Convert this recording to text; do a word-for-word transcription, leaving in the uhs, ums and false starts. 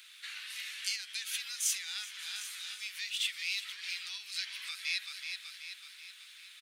e até financiar o investimento em novos equipamentos.